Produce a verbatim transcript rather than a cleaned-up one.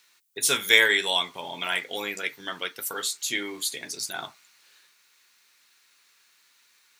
It's a very long poem, and I only like remember like the first two stanzas now.